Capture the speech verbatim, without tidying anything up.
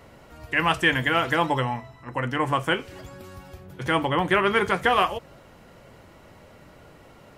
¿Qué más tiene? Queda, queda un Pokémon. El cuarenta y uno Flacel. Les queda un Pokémon. Quiero aprender cascada. Oh.